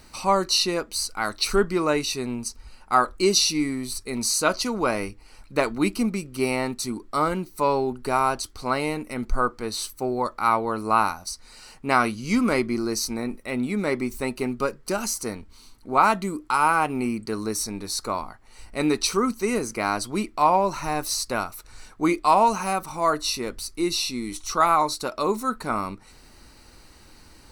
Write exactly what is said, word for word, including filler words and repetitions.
hardships, our tribulations, our issues in such a way that we can begin to unfold God's plan and purpose for our lives. Now, you may be listening and you may be thinking, but Dustin, why do I need to listen to Scar? And the truth is, guys, we all have stuff. We all have hardships, issues, trials to overcome.